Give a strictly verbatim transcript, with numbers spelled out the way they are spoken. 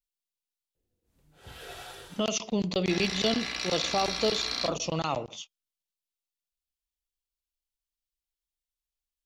No es comptabilitzen les faltes personals.